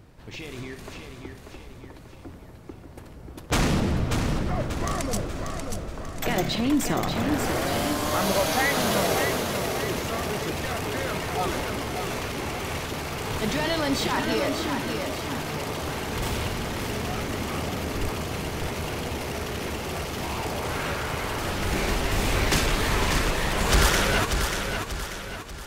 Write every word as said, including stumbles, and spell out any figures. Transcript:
Machete here, machete here, machete here. Got a chainsaw. chainsaw. I'm gonna take Adrenaline shot here. Shot here.